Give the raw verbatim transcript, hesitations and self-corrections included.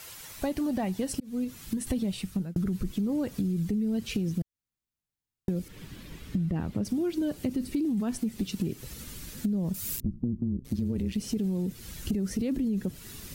Поэтому да, если вы настоящий фанат группы Кино и до мелочей знаете, да, возможно, этот фильм вас не впечатлит. Но его режиссировал Кирилл Серебренников,